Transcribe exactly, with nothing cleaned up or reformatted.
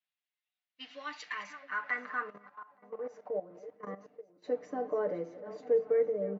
We watch as up and coming voice coach and Shiksa Goddess, a stripper named